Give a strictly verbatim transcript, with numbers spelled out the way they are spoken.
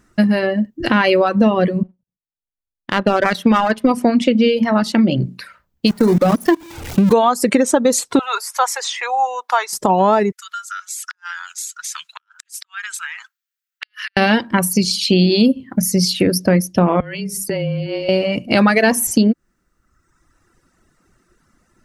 Aham. Ah, eu adoro. Adoro, acho uma ótima fonte de relaxamento. E tu, gosta? Gosto. Eu queria saber se tu se tu assistiu Toy Story, todas as as são quatro histórias, né? Aham, assisti, assisti os Toy Stories, é é uma gracinha.